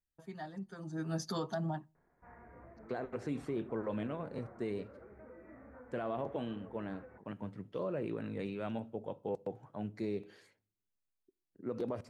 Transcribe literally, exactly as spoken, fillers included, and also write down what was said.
al final, entonces no estuvo tan mal. Claro, sí, sí, por lo menos este, trabajo con, con la, con la constructora y bueno, y ahí vamos poco a poco. Aunque lo que pasa